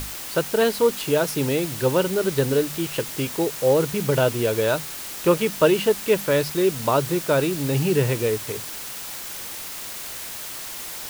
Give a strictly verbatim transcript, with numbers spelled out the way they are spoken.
सत्रह सौ छियासी में गवर्नर जनरल की शक्ति को और भी बढ़ा दिया गया क्योंकि परिषद के फैसले बाध्यकारी नहीं रह गए थे।